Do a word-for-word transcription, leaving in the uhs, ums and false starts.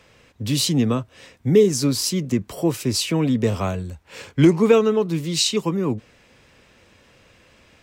du cinéma, mais aussi des professions libérales. Le gouvernement de Vichy remet au